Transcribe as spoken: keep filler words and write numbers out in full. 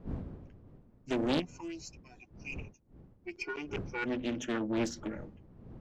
The rainforests are depleted, which turned the planet into a waste ground.